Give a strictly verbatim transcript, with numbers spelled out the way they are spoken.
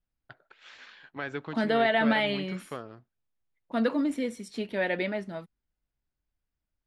Mas eu Quando eu continuei porque era eu era muito mais. fã. Quando eu comecei a assistir, que eu era bem mais nova.